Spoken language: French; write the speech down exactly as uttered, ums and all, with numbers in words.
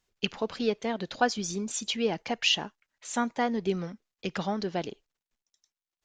est propriétaire de trois usines situées à Captcha, Sainte-Anne-des-Monts et Grande-Vallée.